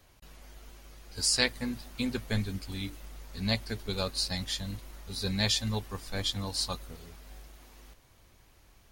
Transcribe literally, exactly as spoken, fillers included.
The second, independent league, enacted without sanction, was the National Professional Soccer League.